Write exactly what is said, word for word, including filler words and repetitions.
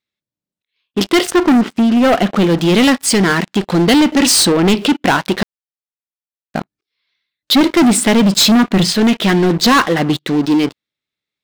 Il terzo consiglio è quello di relazionarti con delle persone che praticano. Cerca di stare vicino a persone che hanno già l'abitudine